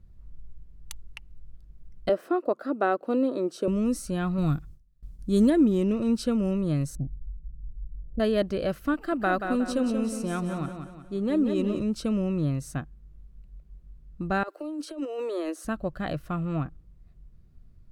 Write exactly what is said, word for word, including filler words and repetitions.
Ɛfa kɔka baako ne nkyɛmu nsia ho a, yenya mmienu nkyɛmu mmiɛnsa. Na yɛde ɛfa ka baako nkyɛmu nsia ho a, yenya mmienu nkyɛmu mmiɛnsa. Baako nkyɛmu mmiɛnsa kɔka ɛfa ho a,